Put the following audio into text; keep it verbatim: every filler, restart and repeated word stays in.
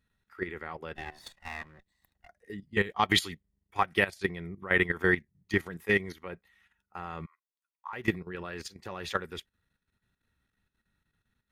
creative outlet yes. is. Um, yeah, obviously, podcasting and writing are very different things, but um, I didn't realize until I started this